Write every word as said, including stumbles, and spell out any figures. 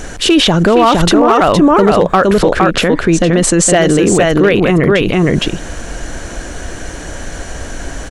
She shall go, she off, shall tomorrow. go off tomorrow. The little artful, the little creature, artful creature, said Missus Sedley, with great energy. energy.